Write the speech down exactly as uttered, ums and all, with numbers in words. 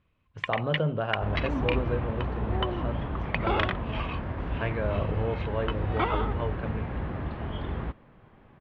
بس عامة بح- بحس برضه زي ما قلت إن هو حد بقى في حاجة وهو صغير وهو حبيبها وكمل فيها.